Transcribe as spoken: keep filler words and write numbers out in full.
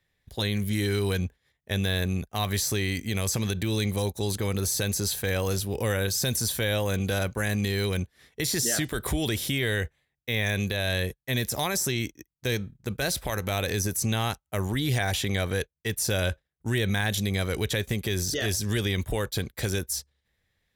plain view, and and then obviously, you know, some of the dueling vocals go into the Senses Fail as well, or a Senses Fail and uh, Brand New, and it's just yeah. super cool to hear. And uh, and it's honestly the the best part about it is it's not a rehashing of it; it's a reimagining of it, which I think is yeah. is really important, because it's